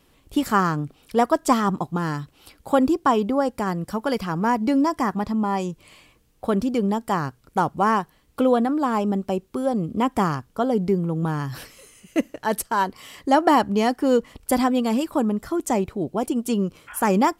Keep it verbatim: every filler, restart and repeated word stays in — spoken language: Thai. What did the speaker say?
ที่คางแล้วก็จามออกมาคนที่ไปด้วยกันเขาก็เลยถามว่าดึงหน้ากากมาทำไมคนที่ดึงหน้ากากตอบว่ากลัวน้ำลายมันไปเปื้อนหน้ากากก็เลยดึงลงมา อาจารย์แล้วแบบนี้คือจะทำยังไงให้คนมันเข้าใจถูกว่าจริงๆใส่หน้า